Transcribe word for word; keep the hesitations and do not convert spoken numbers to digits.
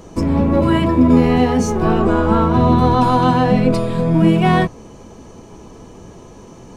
Witness the light. We